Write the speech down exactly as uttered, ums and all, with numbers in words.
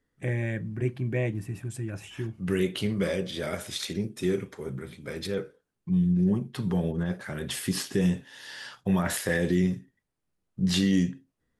É, Breaking Bad, não sei se você já assistiu. Breaking Bad, já assisti inteiro, pô. Breaking Bad é muito bom, né, cara? É difícil ter uma série de